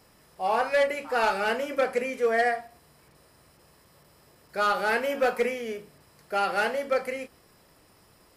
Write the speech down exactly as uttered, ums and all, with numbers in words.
already कागानी बकरी जो है, कागानी बकरी कागानी बकरी